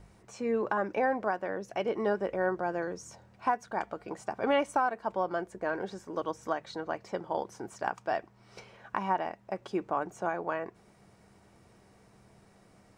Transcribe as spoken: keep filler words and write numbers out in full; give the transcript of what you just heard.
to um, Aaron Brothers. I didn't know that Aaron Brothers had scrapbooking stuff. I mean, I saw it a couple of months ago, and it was just a little selection of like Tim Holtz and stuff, but I had a, a coupon, so I went.